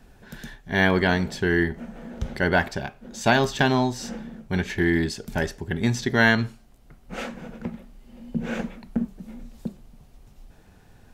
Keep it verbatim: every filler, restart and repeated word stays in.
And we're going to go back to sales channels. We're going to choose Facebook and Instagram.